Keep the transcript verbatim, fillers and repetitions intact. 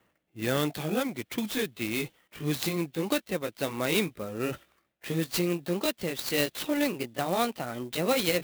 Yang Talam ki Chukzudi, Chuzing Dunga Teba Maimbar, Chuzing Dunga Tepse, Soling Dawantang, Java Yep